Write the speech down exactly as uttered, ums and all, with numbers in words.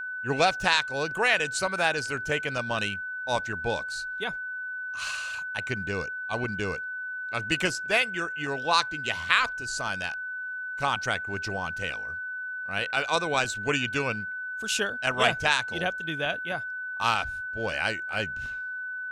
your left tackle, and granted, some of that is they're taking the money off your books. Yeah. I couldn't do it. I wouldn't do it. Uh, because then you're you're locked in. You have to sign that contract with Jawaan Taylor, right? I, otherwise, what are you doing? For sure. At right yeah, tackle. You'd have to do that, yeah. Ah, uh, boy, I, I